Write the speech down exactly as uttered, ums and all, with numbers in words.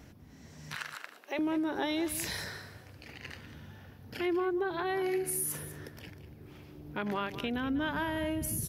I'm on the ice. I'm on the ice. I'm walking on the ice.